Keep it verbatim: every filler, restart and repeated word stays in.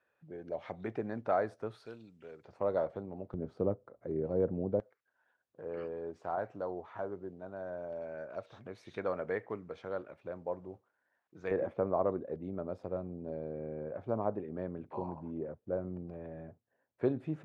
ب لو حبيت إن أنت عايز تفصل ب بتتفرّج على فيلم ممكن يفصلك، يغيّر مودك. إمم. آآ ساعات لو حابب إن أنا أفتح نِفسي كده وأنا باكل، باشغّل أفلام برضه، زي الأفلام العربي القديمة مثلًا، أفلام عادل إمام آه. الكوميدي، أفلام فيلم في